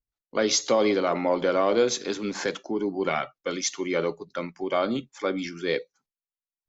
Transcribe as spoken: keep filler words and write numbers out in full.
La història de la mort d'Herodes és un fet corroborat per l'historiador contemporani Flavi Josep.